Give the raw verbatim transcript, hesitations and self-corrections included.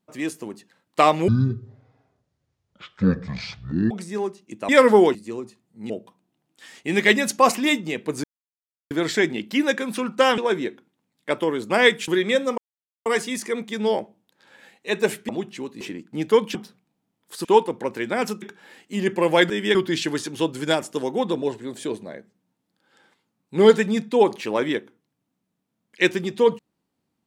соответствовать тому, что ты смог сделать, и тому, первого сделать не мог. И, наконец, последнее, под завершение, киноконсультант человек, который знает в современном российском кино. Это в первом чего-то исчерить. Не тот что-то про тринадцатый век или про войну века тысяча восемьсот двенадцатого года, может быть, он все знает. Но это не тот человек. Это не тот